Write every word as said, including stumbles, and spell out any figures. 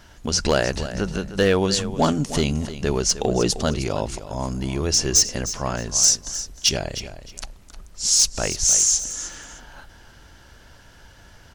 was glad that there was one thing there was always plenty of on the U S S Enterprise J: space.